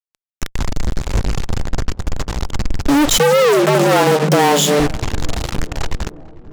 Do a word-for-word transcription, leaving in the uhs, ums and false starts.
Ничего не бывает даже.